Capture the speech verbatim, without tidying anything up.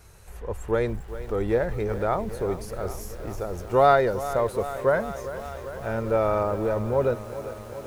of rain per year here down, so it's as, it's as dry as south of France, and uh, we have more than